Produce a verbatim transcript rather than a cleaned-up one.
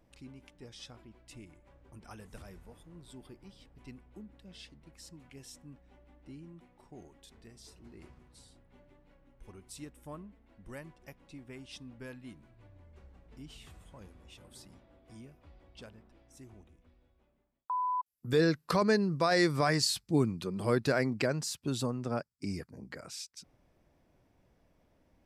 Klinik der Charité. Und alle drei Wochen suche ich mit den unterschiedlichsten Gästen den Code des Lebens. Produziert von Brand Activation Berlin. Ich freue mich auf Sie. Ihr Jaled Sehudi. Willkommen bei Weißbund und heute ein ganz besonderer Ehrengast.